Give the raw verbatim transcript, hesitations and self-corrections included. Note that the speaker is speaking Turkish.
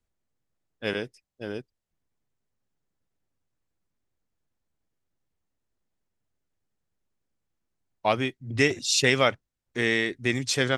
Evet. Evet. Abi bir de şey var. Ee, benim çevremde